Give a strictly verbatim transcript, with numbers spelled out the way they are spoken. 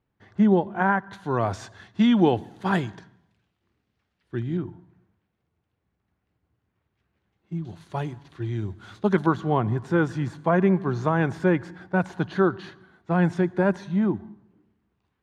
He will act for us. He will fight for you. He will fight for you. Look at verse one. It says he's fighting for Zion's sakes. That's the church. Zion's sake, that's you.